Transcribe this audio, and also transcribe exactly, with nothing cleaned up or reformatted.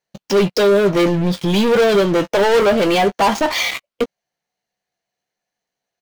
y todo de mis libros donde todo lo genial pasa.